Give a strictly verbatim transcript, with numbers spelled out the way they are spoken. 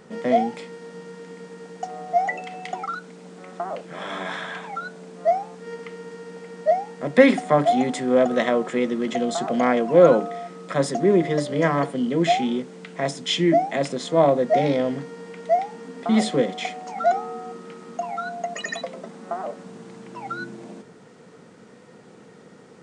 I think. A big fuck you to whoever the hell created the original Super Mario World, cause it really pisses me off when Yoshi has to chew, has to swallow the damn P-switch.